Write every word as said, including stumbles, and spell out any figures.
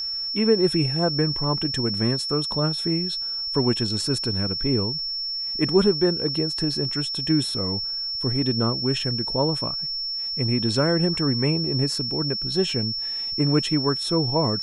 Even if he had been prompted to advance those class fees, for which his assistant had appealed, it would have been against his interest to do so, for he did not wish him to qualify, and he desired him to remain in his subordinate position in which he worked so hard